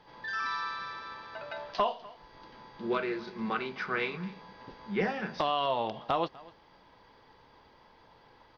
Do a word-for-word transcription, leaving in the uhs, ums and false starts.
Oh! What is Money Train? Yes. Oh, I was...